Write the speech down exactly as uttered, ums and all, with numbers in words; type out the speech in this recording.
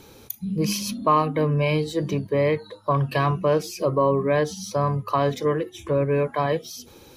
This sparked a major debate on campus about racism, cultural stereotypes.